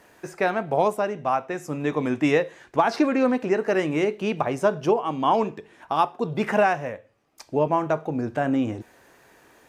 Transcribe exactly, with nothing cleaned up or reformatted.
Scam में बहुत सारी बातें सुनने को मिलती है, तो आज की वीडियो में क्लियर करेंगे कि भाई साहब जो अमाउंट आपको दिख रहा है वो अमाउंट आपको मिलता नहीं है।